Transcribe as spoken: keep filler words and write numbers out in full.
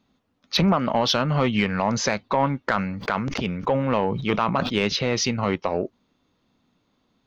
請問我想去元朗石崗近錦田公路要搭乜嘢車先去到